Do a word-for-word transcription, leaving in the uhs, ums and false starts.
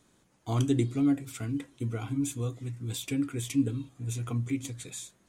On the diplomatic front, Ibrahim's work with Western Christendom was a complete success.